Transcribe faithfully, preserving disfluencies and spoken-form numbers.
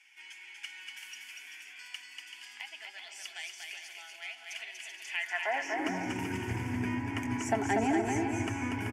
I think a little spice goes a long way. Let's put in some Thai peppers, some onions.